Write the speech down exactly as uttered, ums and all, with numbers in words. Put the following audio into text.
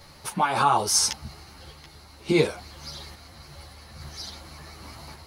of my house. Here.